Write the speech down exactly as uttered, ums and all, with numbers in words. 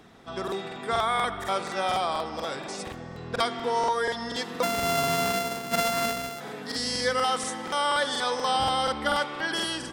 Вдруг оказалось такой не то, и растаяла, как лист.